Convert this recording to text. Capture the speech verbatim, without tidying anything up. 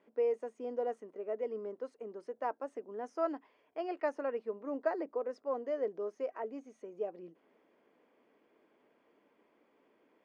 Ves haciendo las entregas de alimentos en dos etapas según la zona. En el caso de la región Brunca, le corresponde del doce al dieciséis de abril.